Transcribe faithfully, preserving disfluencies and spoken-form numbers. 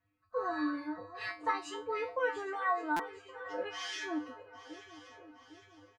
哎呀，发型不一会儿就乱了，真是的。